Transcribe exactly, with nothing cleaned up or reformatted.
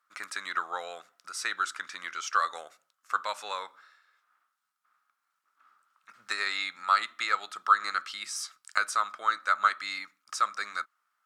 continue to roll. The Sabres continue to struggle. For Buffalo, they might be able to bring in a piece at some point. That might be something that